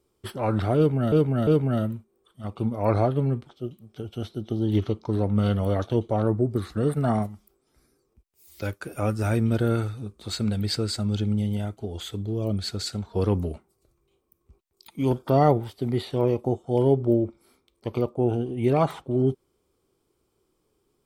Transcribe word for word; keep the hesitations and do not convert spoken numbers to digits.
Alzheimer, nějakým Alzheimer, co jste to teď řekl za jméno, já toho pána vůbec neznám. Tak Alzheimer, to jsem nemyslel samozřejmě nějakou osobu, ale myslel jsem chorobu. Jo tak, už jste myslel jako chorobu, tak jako Jirásku.